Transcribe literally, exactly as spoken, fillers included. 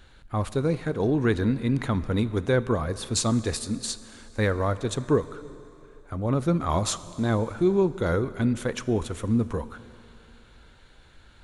After they had all ridden in company with their brides for some distance, they arrived at a brook, and one of them asked, "Now, who will go and fetch water from the brook?"